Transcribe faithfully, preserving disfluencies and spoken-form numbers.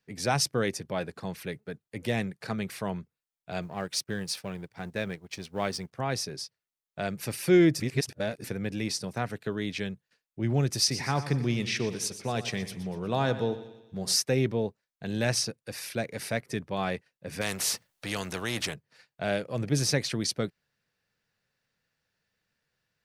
exasperated by the conflict, but again, coming from um, our experience following the pandemic, which is rising prices. Um, for food, for the Middle East, North Africa region, we wanted to see how can we ensure that supply chains were more reliable, more stable, and less effect- affected by events beyond the region. Uh, on the Business Extra, we spoke